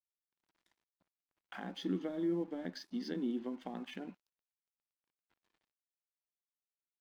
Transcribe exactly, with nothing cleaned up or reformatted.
Absolute value of x is an even function.